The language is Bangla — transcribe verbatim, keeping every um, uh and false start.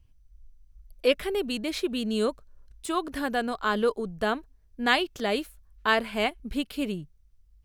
এখানে বিদেশি বিনিয়োগ, চোখধাঁধানো আলো উদ্দাম, নাইটলাইফ, আর হ্যাঁ ভিখিরি।